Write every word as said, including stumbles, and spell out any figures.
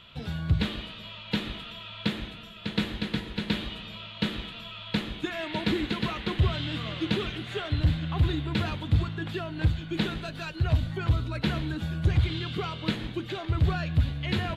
Damn, O P's about to run this. You couldn't shun this. I'm leaving rappers with the dumbness because I got no feelings like numbness. Taking your problems, becoming right. And now